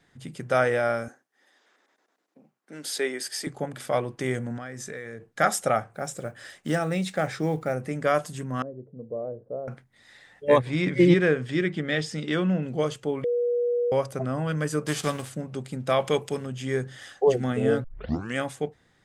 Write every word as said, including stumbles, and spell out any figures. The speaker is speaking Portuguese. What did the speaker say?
que que dá é a... Não sei, eu esqueci como que fala o termo, mas é castrar, castrar. E além de cachorro, cara, tem gato demais aqui no bairro, sabe? É, Nossa, vi- e vira, vira que mexe, assim, eu não gosto de pôr o lixo na porta, não, mas eu deixo lá no fundo do quintal para eu pôr no dia de pois é. manhã, se o caminhão for